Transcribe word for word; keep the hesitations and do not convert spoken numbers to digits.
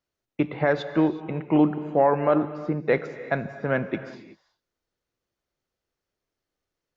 It has to include formal syntax and semantics.